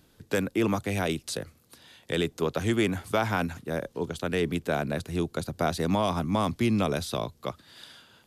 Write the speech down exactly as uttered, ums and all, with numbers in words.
Sitten ilmakehä itse. Eli tuota hyvin vähän ja oikeastaan ei mitään näistä hiukkaista pääsee maahan, maan pinnalle saakka.